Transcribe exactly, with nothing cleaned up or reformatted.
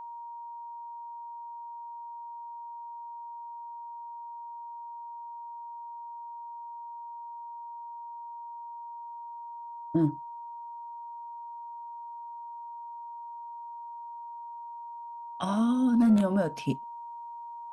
嗯哦，那你有没有提？